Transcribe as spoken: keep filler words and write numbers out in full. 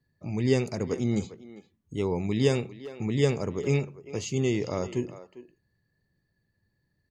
miliyan arba'in ne. Yawa miliyan miliyan arba'in shine a